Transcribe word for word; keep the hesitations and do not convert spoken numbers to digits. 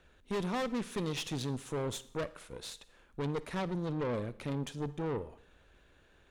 He had hardly finished his enforced breakfast when the cab and the lawyer came to the door.